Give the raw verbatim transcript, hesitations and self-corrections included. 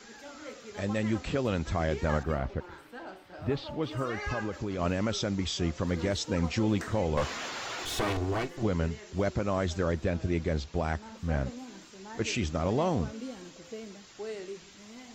and then you kill an entire demographic. This was heard publicly on M S N B C from a guest named Julie Kohler, saying white women weaponize their identity against black men. But she's not alone.